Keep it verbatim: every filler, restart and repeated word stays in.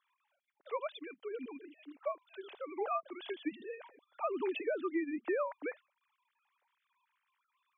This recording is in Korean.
그것이면 또 연동돼 있으니까 실시간으로 들으실 수 있네요. 방송 시간 소개해드릴게요. 네.